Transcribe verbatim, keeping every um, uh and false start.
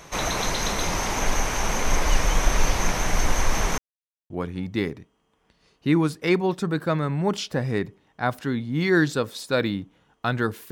what he did. He was able to become a mujtahid after years of study under